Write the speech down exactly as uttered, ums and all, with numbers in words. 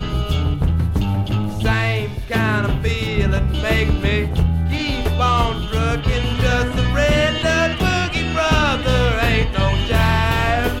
Same kind of feeling make me keep on trucking. Just a red dirt boogie, brother, ain't no jive.